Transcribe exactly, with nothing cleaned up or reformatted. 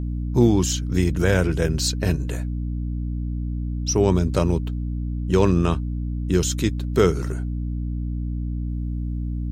Hus vid världens ände. Suomentanut Jonna Joskit Pöyrö.